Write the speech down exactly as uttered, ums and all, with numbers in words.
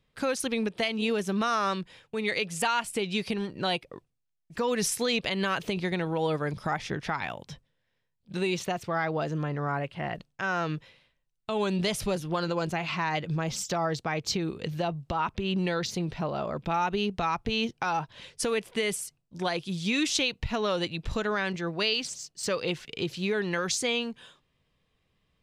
co-sleeping, but then you as a mom, when you're exhausted, you can like go to sleep and not think you're going to roll over and crush your child. At least that's where I was in my neurotic head. Um, oh, and this was one of the ones I had my stars by too. The Boppy nursing pillow, or Bobby, Boppy. Uh, so it's this like U-shaped pillow that you put around your waist. So if, if you're nursing